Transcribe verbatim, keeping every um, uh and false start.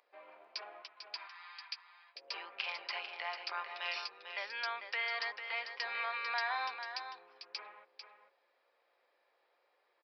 You can't take that from me. There's no bitter taste in my mouth.